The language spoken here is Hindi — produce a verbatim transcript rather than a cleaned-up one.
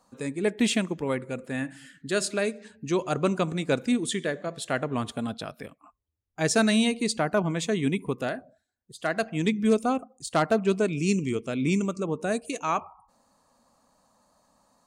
हैं कि इलेक्ट्रीशियन को प्रोवाइड करते हैं, जस्ट लाइक like जो अर्बन कंपनी करती है उसी टाइप का आप स्टार्टअप लॉन्च करना चाहते हो। ऐसा नहीं है कि स्टार्टअप हमेशा यूनिक होता है, स्टार्टअप यूनिक भी होता है और स्टार्टअप जो होता है लीन भी होता है। लीन मतलब होता है कि आप